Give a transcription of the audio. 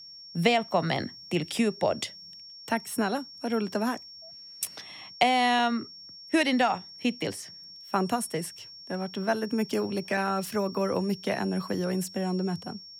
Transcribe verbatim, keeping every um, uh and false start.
Välkommen till Q-pod. Tack snälla, vad roligt att vara här. Um, hur är din dag hittills? Fantastisk. Det har varit väldigt mycket olika frågor och mycket energi och inspirerande möten.